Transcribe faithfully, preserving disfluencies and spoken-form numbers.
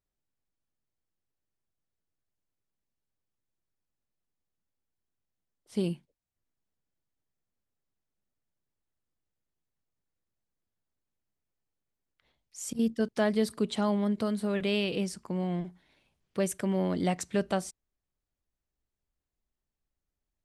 Sí, sí, total, yo he escuchado un montón sobre eso, como, pues como la explotación